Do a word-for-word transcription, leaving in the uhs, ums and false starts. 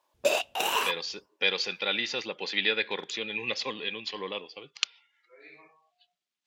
pero, pero centralizas la posibilidad de corrupción en, una sol, en un solo lado, ¿sabes?